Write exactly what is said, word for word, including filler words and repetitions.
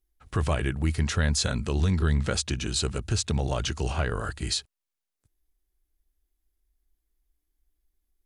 provided we can transcend the lingering vestiges of epistemological hierarchies.